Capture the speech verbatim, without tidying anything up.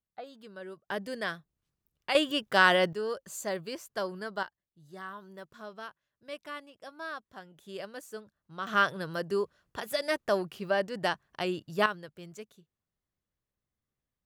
ꯑꯩꯒꯤ ꯃꯔꯨꯞ ꯑꯗꯨꯅ ꯑꯩꯒꯤ ꯀꯥꯔ ꯑꯗꯨ ꯁꯔꯕꯤꯁ ꯇꯧꯅꯕ ꯌꯥꯝꯅ ꯐꯕ ꯃꯦꯀꯥꯅꯤꯛ ꯑꯃ ꯐꯪꯈꯤ ꯑꯃꯁꯨꯡ ꯃꯍꯥꯛꯅ ꯃꯗꯨ ꯐꯖꯅ ꯇꯧꯈꯤꯕ ꯑꯗꯨꯗ ꯑꯩ ꯌꯥꯝꯅ ꯄꯦꯟꯖꯈꯤ ꯫